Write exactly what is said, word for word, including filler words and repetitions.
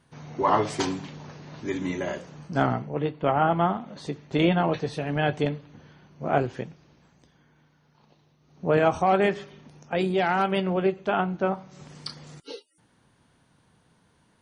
وعلف للميلاد. نعم. ولدت عام ستين وتسعمائة وألف. ويا خالد أي عام ولدت أنت؟